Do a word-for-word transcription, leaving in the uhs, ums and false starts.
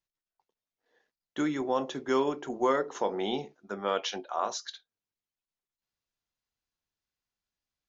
“Do you want to go to work for me?” the merchant asked.